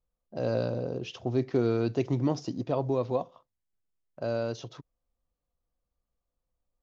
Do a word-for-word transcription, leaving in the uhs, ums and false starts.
Euh, je trouvais que techniquement, c'était hyper beau à voir. Euh, surtout